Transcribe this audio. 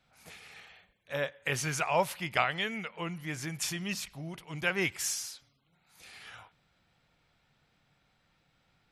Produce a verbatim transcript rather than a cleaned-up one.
Äh, es ist aufgegangen und wir sind ziemlich gut unterwegs.